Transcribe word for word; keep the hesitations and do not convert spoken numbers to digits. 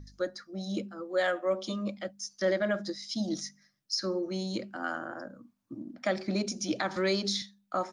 but we uh, were working at the level of the field. So we uh, calculated the average of